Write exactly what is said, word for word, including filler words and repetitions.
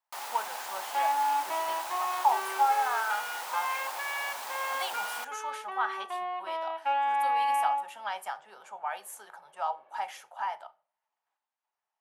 或者说是就是那种什么套圈啊啊那种，其实说实话还挺贵的，就是作为一个小学生来讲，就有的时候玩一次可能就要五块十块的。